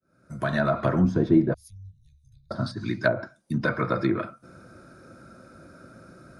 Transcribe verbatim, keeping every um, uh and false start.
acompanyada per un segell de sensibilitat interpretativa.